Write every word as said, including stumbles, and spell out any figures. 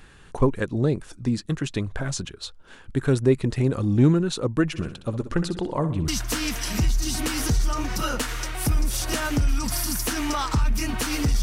quote at length these interesting passages because they contain a luminous abridgment of the principal argument.